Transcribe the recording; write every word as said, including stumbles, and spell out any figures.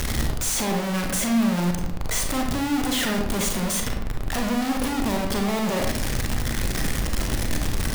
said Maximilian, stopping the short distance. "I do not intend to mend it."